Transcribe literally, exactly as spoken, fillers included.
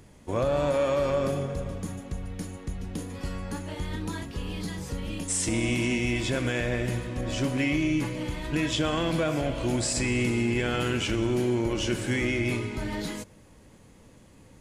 Si jamais j'oublie les jambes à mon cou, si un jour je fuis